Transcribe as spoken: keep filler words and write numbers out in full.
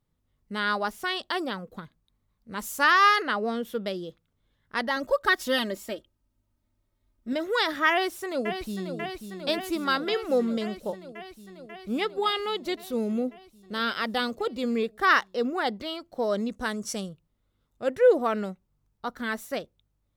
na wasan anya nkwa, na saa na wɔn nso bɛyɛ. Adanko ka kyerɛɛ no sɛ, me ho ɛhare sene wo pii, enti ma me mmom menkɔ. Nweboa no gye too mu, na adanko de mmirika a emu ɛden kɔɔ nipa nkyɛn. Ɔduruu hɔ no, ɔkaa sɛ,